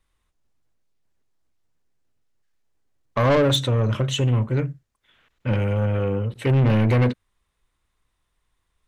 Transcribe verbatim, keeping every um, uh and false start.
اه يا اسطى، دخلت سينما وكده. آه فيلم جامد.